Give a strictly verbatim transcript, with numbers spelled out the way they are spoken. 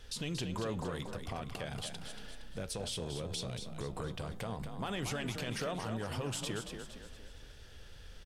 Listening to Grow Great, the podcast. That's also the website, grow great dot com. My name is Randy Cantrell. I'm your host here.